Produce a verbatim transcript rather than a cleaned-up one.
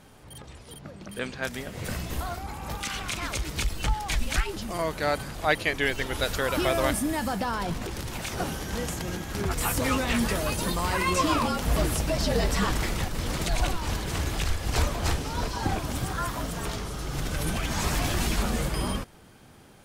Them tied me up there. Oh god, I can't do anything with that turret up, by the way. Never die. This will include surrender to my will. Team up for special attack.